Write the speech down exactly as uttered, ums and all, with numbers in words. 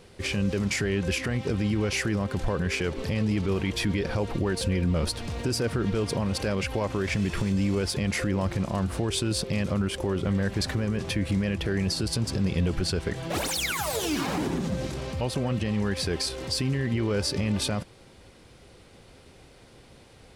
demonstrated the strength of the U S Sri Lanka partnership and the ability to get help where it's needed most. This effort builds on established cooperation between the U S and Sri Lankan armed forces and underscores America's commitment to humanitarian assistance in the Indo-Pacific. Also on January sixth, senior U S and South